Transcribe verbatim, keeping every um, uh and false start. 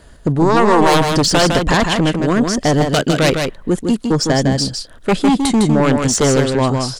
The borer waved aside the patch him at once at a button bright, with equal sadness, for he too mourned the sailor's loss.